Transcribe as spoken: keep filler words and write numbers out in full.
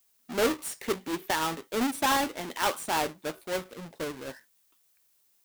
Moats could be found inside and outside the fourth enclosure.